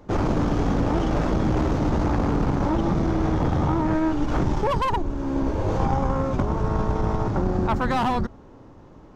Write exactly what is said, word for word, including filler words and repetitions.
I forgot how